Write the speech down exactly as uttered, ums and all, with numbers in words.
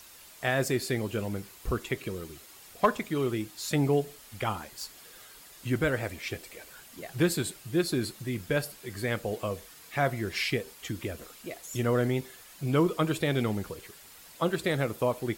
as a single gentleman, particularly, particularly single guys, you better have your shit together. Yeah. This is this is the best example of have your shit together. Yes. You know what I mean? Know, understand the nomenclature. Understand how to thoughtfully